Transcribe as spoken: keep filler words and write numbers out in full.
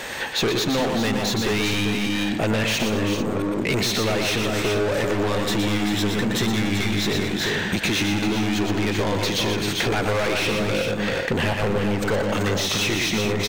So it's not meant to be a national installation for everyone to use and continue using, because you lose all the advantage of collaboration that can happen when you've got an institutional